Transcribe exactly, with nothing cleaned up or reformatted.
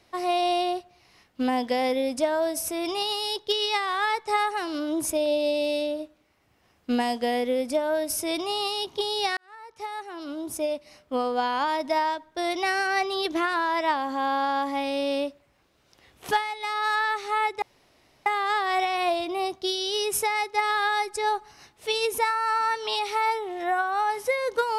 है, मगर जो उसने किया था हमसे, मगर जो उसने किया था हमसे वो वादा अपना निभा रहा है। फलाह दारैन की सदा जो फिजा में हर रोज़